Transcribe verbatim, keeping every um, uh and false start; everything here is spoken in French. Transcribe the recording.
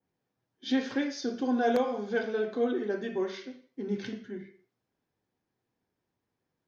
Jeffrey se tourne alors vers l'alcool et la débauche, et n'écrit plus.